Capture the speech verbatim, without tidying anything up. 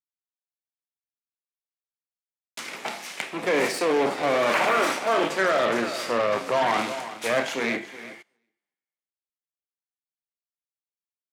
Okay, so uh, Parliamentera is uh, gone. They actually